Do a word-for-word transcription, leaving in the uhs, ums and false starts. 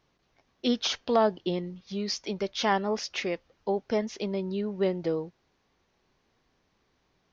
Each plug-in used in the channel strip opens in a new window.